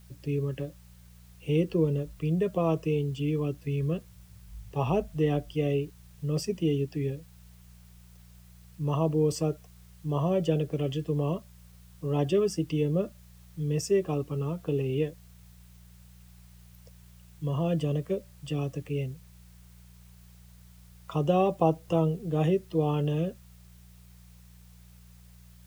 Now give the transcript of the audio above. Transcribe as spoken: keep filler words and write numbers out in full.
වීමට හේතු වන පිණ්ඩපාතයෙන් ජීවත් වීම පහත් දෙයක් යයි නොසිතිය යුතුය. මහබෝසත් මහා ජනක රජතුමා රජව සිටියම මෙසේ කල්පනා කළේය. මහා ජනක ජාතකයෙන් කදා පත්තං ගහිත්වාන